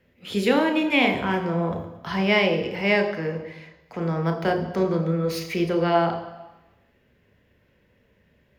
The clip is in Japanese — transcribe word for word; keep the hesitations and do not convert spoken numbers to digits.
非常にね、あの、早い、早く、このまたどんどんどんどんスピードが